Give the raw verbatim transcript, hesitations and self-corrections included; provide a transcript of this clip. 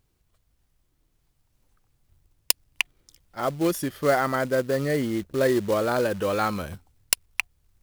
Abo si ƒe amadede nye ʋi kple yibɔ la le ɖɔ la me.